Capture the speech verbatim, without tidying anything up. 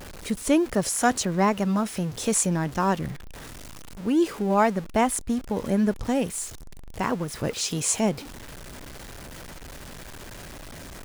To think of such a ragamuffin kissing our daughter. We who are the best people in the place. That was what she said.